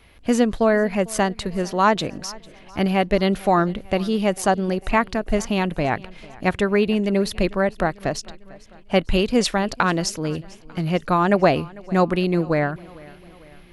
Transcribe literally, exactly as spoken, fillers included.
his employer had sent to his lodgings, and had been informed that he had suddenly packed up his handbag after reading the newspaper at breakfast, had paid his rent honestly, and had gone away, nobody knew where.